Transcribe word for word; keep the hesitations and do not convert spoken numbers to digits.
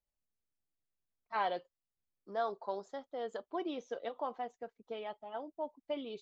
Cara, não, com certeza. Por isso, eu confesso que eu fiquei até um pouco feliz